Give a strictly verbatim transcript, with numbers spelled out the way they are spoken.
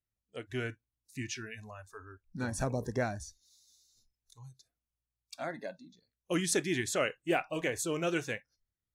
a good future in line for her. Nice. How about the guys? Go ahead. I already got D J. Oh, you said D J. Sorry. Yeah. Okay. So another thing.